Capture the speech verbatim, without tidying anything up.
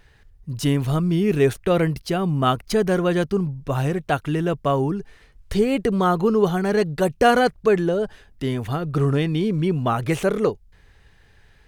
जेव्हा मी रेस्टॉरंटच्या मागच्या दरवाजातून बाहेर टाकलेलं पाऊल थेट मागून वाहणाऱ्या गटारात पडलं तेव्हा घृणेनी मी मागे सरलो.